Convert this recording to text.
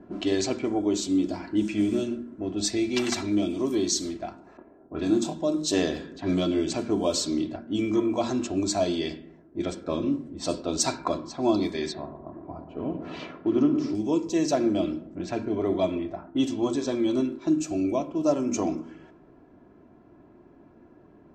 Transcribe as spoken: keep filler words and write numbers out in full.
함께 살펴보고 있습니다. 이 비유는 모두 세 개의 장면으로 되어 있습니다. 어제는 첫 번째 장면을 살펴보았습니다. 임금과 한 종 사이에 일었던, 있었던 사건, 상황에 대해서 보았죠. 오늘은 두 번째 장면을 살펴보려고 합니다. 이 두 번째 장면은 한 종과 또 다른 종,